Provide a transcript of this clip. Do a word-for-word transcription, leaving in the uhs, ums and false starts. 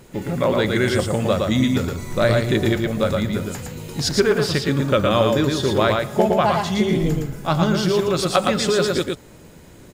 o canal da Igreja Pão da Vida, da R T V Pão da Vida. Inscreva-se aqui no canal, dê o seu like, compartilhe, arranje outras, abençoe as pessoas.